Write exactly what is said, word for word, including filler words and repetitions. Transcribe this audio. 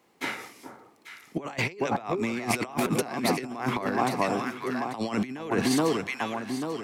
What I hate about me is that oftentimes in my heart, I want to be noticed. I want to be noticed.